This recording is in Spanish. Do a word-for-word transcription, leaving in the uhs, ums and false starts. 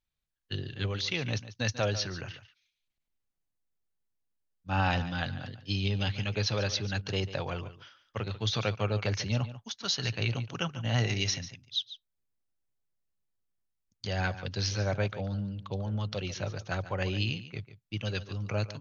el, el bolsillo no, es- no estaba el celular. Mal, mal, mal. Y yo imagino que eso habrá sido una treta o algo. Porque justo recuerdo que al señor justo se le cayeron puras monedas de diez céntimos. Ya, pues entonces agarré con un, con un motorizado que estaba por ahí, que vino después de un rato.